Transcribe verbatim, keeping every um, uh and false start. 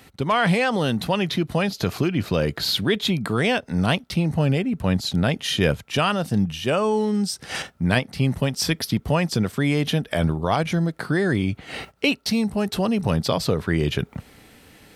Damar Hamlin, twenty-two points to Flutie Flakes. Richie Grant, nineteen point eight zero points to Night Shift. Jonathan Jones, nineteen point six zero points and a free agent. And Roger McCreary, eighteen point two zero points, also a free agent.